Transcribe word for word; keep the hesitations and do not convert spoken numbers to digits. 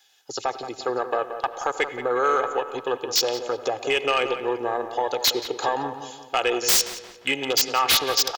has effectively thrown up a, a perfect mirror of what people have been saying for a decade now that Northern Ireland politics would become. That is unionist, nationalist